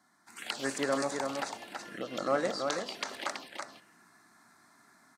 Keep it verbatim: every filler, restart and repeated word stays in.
Retiramos, retiramos los manuales.